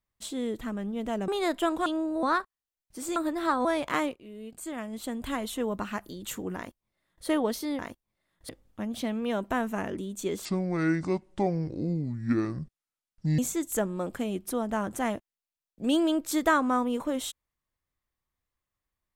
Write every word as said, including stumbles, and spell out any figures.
是他们虐待了蜜的状况，我只是很好，因为碍于自然生态，所以我把它移出来，所以我是完全没有办法理解，身为一个动物园，你是怎么可以做到在明明知道猫咪会